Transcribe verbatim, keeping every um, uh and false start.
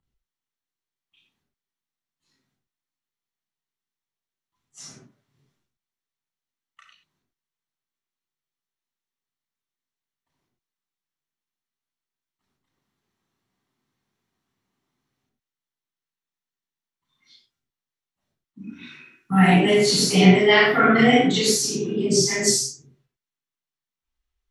All right, let's just stand in that for a minute and just see if we can sense